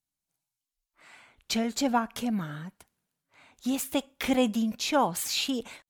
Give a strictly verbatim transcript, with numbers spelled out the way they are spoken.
Cel ce v-a chemat este credincios și